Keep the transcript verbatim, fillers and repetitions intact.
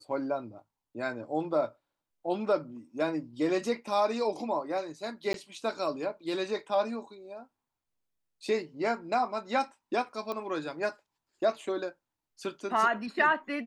Hollanda. Yani onu da onu da yani gelecek tarihi okuma. Yani sen geçmişte kal ya. Gelecek tarihi okun ya. Şey ya ne yapma yat. Yat kafanı vuracağım. Yat. Yat şöyle. Sırtın. Padişah dedi.